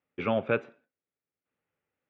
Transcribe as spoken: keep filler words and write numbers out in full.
gens en fait